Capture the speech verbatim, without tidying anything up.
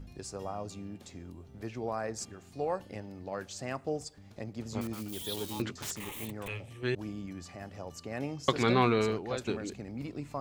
This allows you to visualize your floor in large samples and gives you the ability to see it in your home. We use handheld scanning systems, so customers can immediately find